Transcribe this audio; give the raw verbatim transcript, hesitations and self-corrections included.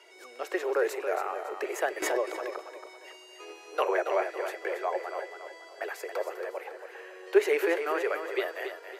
No estoy seguro de si la utiliza en el modo automático. No lo voy a probar, yo siempre lo hago manual. Me las sé todas de memoria. ToySafer no os lleváis muy bien, ¿eh?